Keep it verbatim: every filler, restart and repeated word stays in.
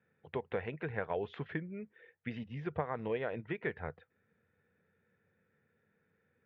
Doktor Henkel herauszufinden, wie sich diese Paranoia entwickelt hat.